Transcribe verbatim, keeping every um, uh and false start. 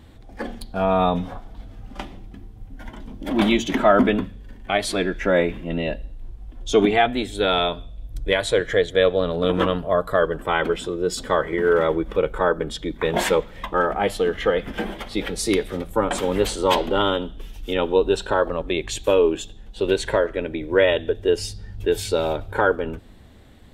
Um, we used a carbon isolator tray in it. So we have these, uh, the isolator trays available in aluminum or carbon fiber. So this car here, uh, we put a carbon scoop in, so our isolator tray, so you can see it from the front. So when this is all done, you know, well, this carbon will be exposed. So this car is going to be red, but this this uh, carbon